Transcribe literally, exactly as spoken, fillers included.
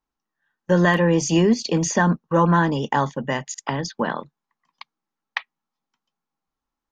The letter is used in some Romani alphabets as well.